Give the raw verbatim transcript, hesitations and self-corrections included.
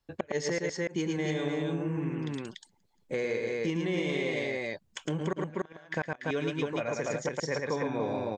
Ese, ese tiene un eh, tiene un problema catiónico para hacerse parecer como